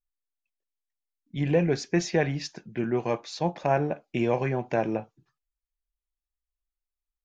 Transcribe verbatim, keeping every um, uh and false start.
Il est le spécialiste de l'Europe centrale et orientale.